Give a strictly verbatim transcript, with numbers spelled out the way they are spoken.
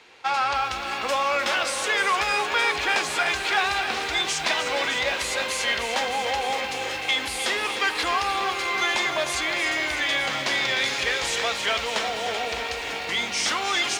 Voľna si rúme, keď zajka, nič kanúri jesem si rúm. Im sirte konne ima sirje, mi en kes matganu. Inšu iš